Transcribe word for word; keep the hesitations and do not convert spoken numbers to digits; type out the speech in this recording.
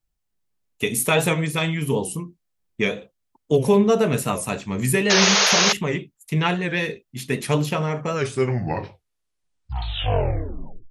Ya istersen vizen yüz olsun. Ya o konuda da mesela saçma. Vizelere hiç çalışmayıp finallere işte çalışan arkadaşlarım var.